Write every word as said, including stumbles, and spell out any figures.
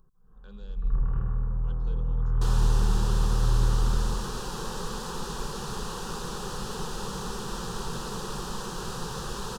And then I played a lot of